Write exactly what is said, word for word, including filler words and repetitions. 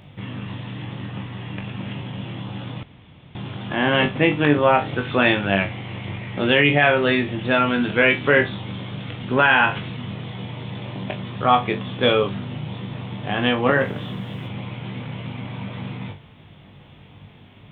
And I think we lost the flame there. Well, there you have it, ladies and gentlemen, the very first glass rocket stove. And it works.